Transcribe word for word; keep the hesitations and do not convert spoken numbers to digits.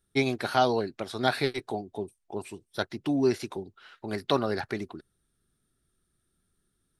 bien encajado el personaje con, con, con sus actitudes y con, con el tono de las películas.